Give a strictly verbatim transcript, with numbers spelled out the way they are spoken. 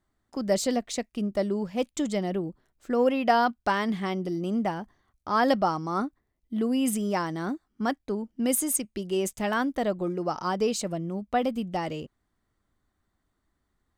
ನಾಲ್ಕು ದಶಲಕ್ಷಕ್ಕಿಂತಲೂ ಹೆಚ್ಚು ಜನರು ಫ್ಲೋರಿಡಾ ಪ್ಯಾನ್‌ಹ್ಯಾಂಡಲ್‌ನಿಂದ ಆಲಬಾಮಾ, ಲೂಯಿಜಿಯಾನ ಮತ್ತು ಮಿಸಿಸಿಪ್ಪಿಗೆ ಸ್ಥಳಾಂತರಗೊಳ್ಳುವ ಆದೇಶವನ್ನು ಪಡೆದಿದ್ದಾರೆ.